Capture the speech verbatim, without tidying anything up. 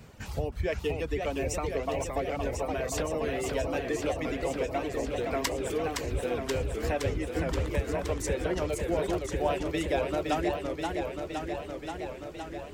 ont pu acquérir des connaissances dans le programme de formation et également développer des compétences dans le futur, de travailler deux publications comme celle-là. Il y en a trois autres qui vont arriver également dans les